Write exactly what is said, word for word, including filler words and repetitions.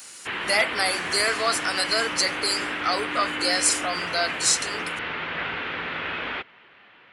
That night there was another jetting out of gas from the distant